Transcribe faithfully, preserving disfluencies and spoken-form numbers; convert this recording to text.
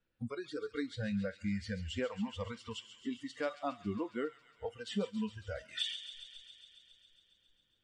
conferencia de prensa en la que se anunciaron los arrestos, el fiscal Andrew Loger ofreció algunos detalles.